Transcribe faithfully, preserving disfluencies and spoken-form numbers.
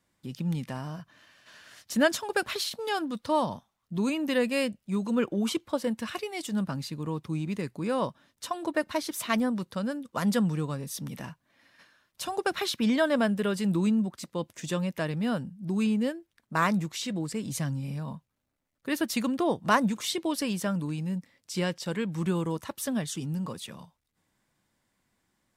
얘기입니다. 지난 천구백팔십 년부터 노인들에게 요금을 오십 퍼센트 할인해주는 방식으로 도입이 됐고요. 천구백팔십사 년부터는 완전 무료가 됐습니다. 천구백팔십일 년에 만들어진 노인복지법 규정에 따르면 노인은 만 육십오 세 이상이에요. 그래서 지금도 만 육십오 세 이상 노인은 지하철을 무료로 탑승할 수 있는 거죠.